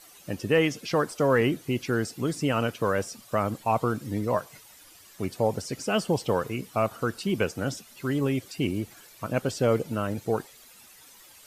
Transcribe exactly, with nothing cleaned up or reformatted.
And today's short story features Luciana Torres from Auburn, New York. We told the successful story of her tea business, Three Leaf Tea, on episode nine forty.